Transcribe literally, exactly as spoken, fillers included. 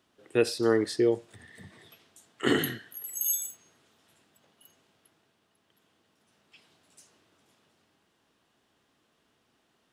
Veston ring seal.